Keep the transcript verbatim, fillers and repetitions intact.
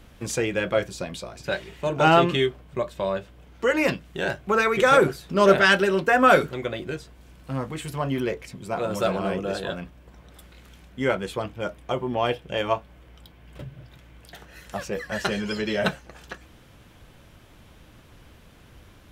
can see they're both the same size. Exactly. Fold by um, T Q, Flux five. Brilliant. Yeah. Well, there we Good go. Sense. Not yeah. a bad little demo. I'm going to eat this. Oh, which was the one you licked? It was that well, one. That one. I ate this there, one yeah. then. You have this one. Look, open wide. There you are. That's it. That's the end of the video.